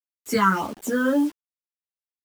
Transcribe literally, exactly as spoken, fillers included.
饺子